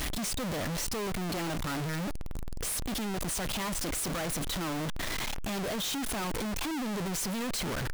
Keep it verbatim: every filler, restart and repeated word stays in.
He stood there, still looking down upon her, speaking with a sarcastic, derisive tone, and, as she felt, intending to be severe to her.